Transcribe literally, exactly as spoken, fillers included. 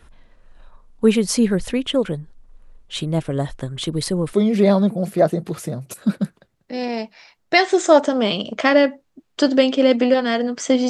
We should see her three children. She never left them. She was so Fui ingênuo em confiar cem por cento. É, pensa só também. O cara, tudo bem que ele é bilionário, não precisa de